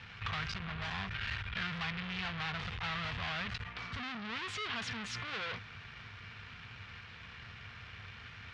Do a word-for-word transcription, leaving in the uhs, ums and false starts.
cards on the wall that reminded me a lot of the power of art. Can I really see Husband School?